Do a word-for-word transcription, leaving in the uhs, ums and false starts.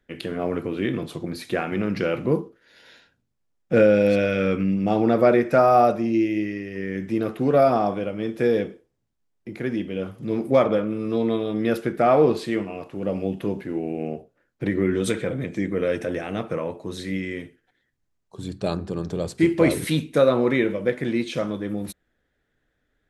chiamiamole così, non so come si chiamino in gergo. Ehm, ma una varietà di, di natura veramente incredibile. Non- guarda, non, non mi aspettavo, sì, una natura molto più rigogliosa chiaramente di quella italiana, però così... Così tanto non te Sì, poi l'aspettavi. fitta da morire, vabbè che lì c'hanno dei monsoni